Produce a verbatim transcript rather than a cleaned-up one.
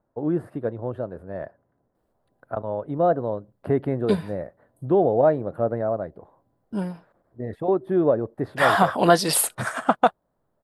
ウイスキーか日本酒なんですね。あの今までの経験上ですね、どうもワインは体に合わないと。うん。で、焼酎は寄ってしまうと。同じです。